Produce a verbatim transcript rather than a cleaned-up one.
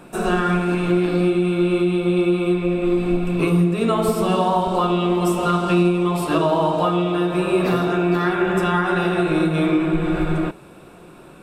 اهدنا الصراط المستقيم صراط الذين